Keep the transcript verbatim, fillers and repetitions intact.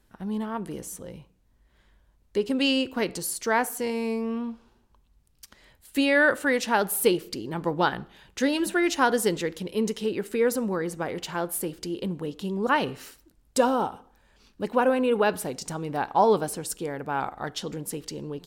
I mean, obviously. They can be quite distressing. Fear for your child's safety. Number one, dreams where your child is injured can indicate your fears and worries about your child's safety in waking life. Duh. Like, why do I need a website to tell me that? All of us are scared about our children's safety in waking